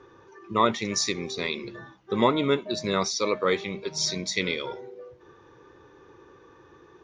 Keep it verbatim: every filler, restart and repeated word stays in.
nineteen seventeen. The monument is now celebrating its centennial.